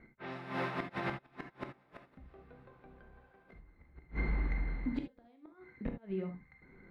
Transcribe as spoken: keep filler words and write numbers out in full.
J M A Radio.